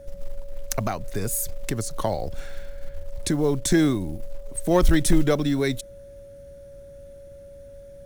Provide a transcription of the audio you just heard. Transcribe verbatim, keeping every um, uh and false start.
about this, give us a call. two oh two, four three two, W H